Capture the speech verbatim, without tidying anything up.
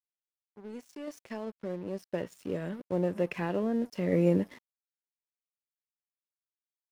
Lucius Calpurnius Bestia, one of the Catilinarian